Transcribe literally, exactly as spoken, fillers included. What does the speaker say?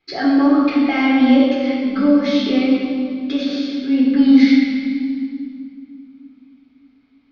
The multivariate Gaussian distribution